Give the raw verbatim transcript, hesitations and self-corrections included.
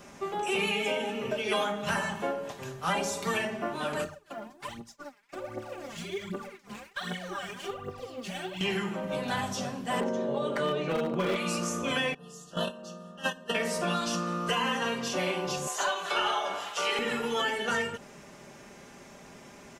In your path, I spread my you, I like. Can you imagine that? Although your ways make me touch, that there's much that I change. Somehow, you I like.